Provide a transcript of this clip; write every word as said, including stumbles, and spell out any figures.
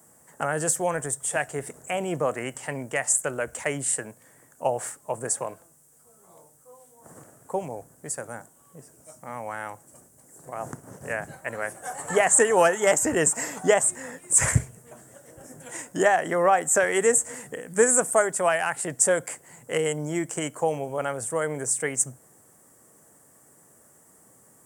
And I just wanted to check if anybody can guess the location of, of this one. Cornwall. Who said that? Oh, wow. Well, yeah, anyway. Yes, it was. Yes, it is. Yes. Yeah, you're right. So it is. This is a photo I actually took in Newquay, Cornwall, when I was roaming the streets